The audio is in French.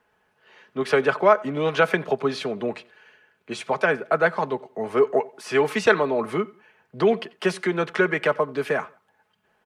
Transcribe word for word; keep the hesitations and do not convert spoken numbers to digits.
Donc ça veut dire quoi? Ils nous ont déjà fait une proposition. Donc les supporters disent, ah d'accord, donc on veut, on, c'est officiel maintenant, on le veut. Donc qu'est-ce que notre club est capable de faire?